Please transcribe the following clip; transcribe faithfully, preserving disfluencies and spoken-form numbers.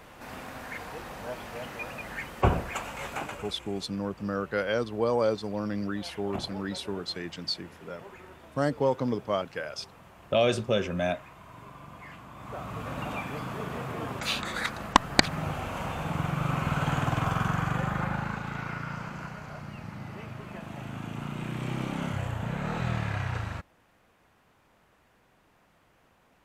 schools in North America, as well as a learning resource and resource agency for them. Frank, welcome to the podcast. Always a pleasure, Matt.